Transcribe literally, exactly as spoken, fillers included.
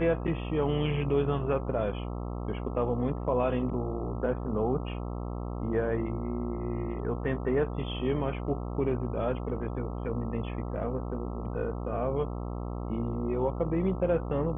a assistir há uns dois anos atrás. Eu escutava muito falarem do Death Note, e aí eu tentei assistir, mas por curiosidade, para ver se eu, se eu me identificava, se eu me interessava, e eu acabei me interessando